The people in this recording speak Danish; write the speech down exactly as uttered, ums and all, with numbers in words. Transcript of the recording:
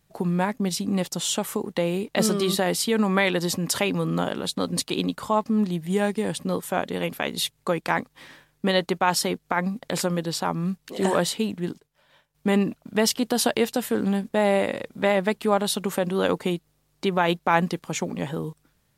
kunne mærke medicinen efter så få dage. Altså, mm. de, så jeg siger normalt, at det er sådan tre måneder eller sådan noget. Den skal ind i kroppen, lige virke og sådan noget, før det rent faktisk går i gang. Men at det bare sagde bang, altså med det samme. Det er ja. jo også helt vildt. Men hvad skete der så efterfølgende? Hvad, hvad, hvad gjorde der så, du fandt ud af, okay, det var ikke bare en depression, jeg havde?